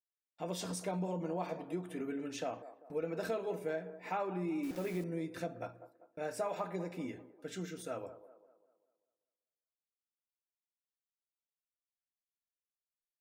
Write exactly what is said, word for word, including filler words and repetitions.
هذا الشخص كان بهرب من واحد بده يقتله بالمنشار، ولما دخل الغرفة حاول طريقة إنه يتخبى، فساوى حركة ذكية. فشوف شو ساوى.